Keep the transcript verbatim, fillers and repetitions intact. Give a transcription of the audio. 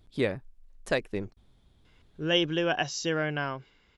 Here, take them. Label you at S zero now.